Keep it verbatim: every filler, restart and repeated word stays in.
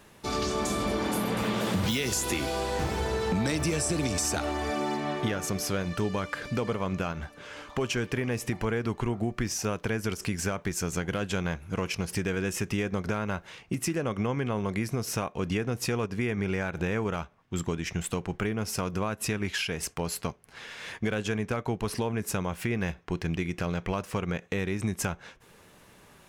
Vijesti. Medija servisa. Ja sam Sven Tubak, dobar vam dan. Počeo je trinaesti po redu krug upisa trezorskih zapisa za građane, ročnosti devedeset jedan dana i ciljanog nominalnog iznosa od jedna zarez dvije milijarde eura, uz godišnju stopu prinosa od dva zarez šest posto. Građani tako u poslovnicama F I N E putem digitalne platforme e-riznica